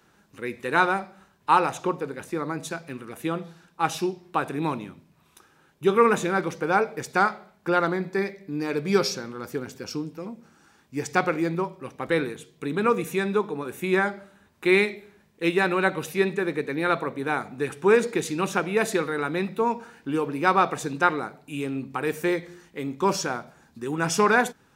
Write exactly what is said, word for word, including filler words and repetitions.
reiterada a las Cortes de Castilla-La Mancha en relación a su patrimonio. Yo creo que la señora Cospedal está claramente nerviosa en relación a este asunto y está perdiendo los papeles. Primero diciendo, como decía, que ella no era consciente de que tenía la propiedad. Después, que si no sabía si el reglamento le obligaba a presentarla. Y en, parece en cosa de unas horas